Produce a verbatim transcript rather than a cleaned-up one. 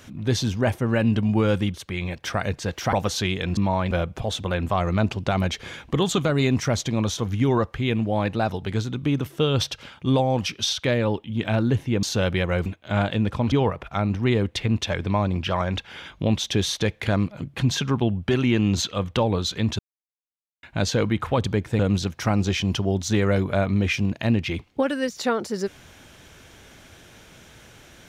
This is referendum worthy. It's being a tra- it's a controversy and mind uh, possible environmental damage, but also very interesting on a sort of European-wide level because it would be the first large-scale uh, lithium Serbia over uh, in the continent of Europe. And Rio Tinto, the mining giant, wants to stick um, considerable billions of dollars into. Uh, so it would be quite a big thing in terms of transition towards zero uh, emission energy. What are the chances of